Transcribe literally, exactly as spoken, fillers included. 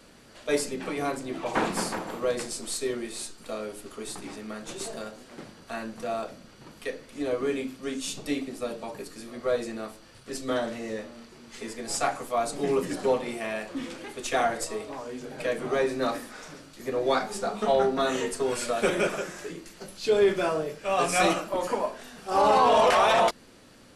Basically, put your hands in your pockets. We're raising some serious dough for Christie's in Manchester, and uh, get you know really reach deep into those pockets, because if we raise enough, this man here is going to sacrifice all of his body hair for charity. Okay, if we raise enough, you're going to wax that whole manly torso. Show your belly. Oh Let's no! See. Oh come on! Oh, all right.